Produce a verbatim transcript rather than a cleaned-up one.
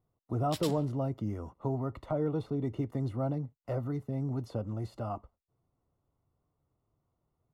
Without the ones like you, who work tirelessly to keep things running, everything would suddenly stop.